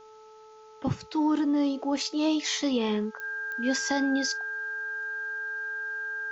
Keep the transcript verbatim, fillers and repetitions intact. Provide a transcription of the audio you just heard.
Powtórny i głośniejszy jęk, wiosennie